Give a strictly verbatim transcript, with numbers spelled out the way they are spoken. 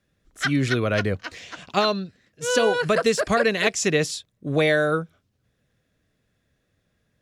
It's usually what I do. Um, so, but this part in Exodus where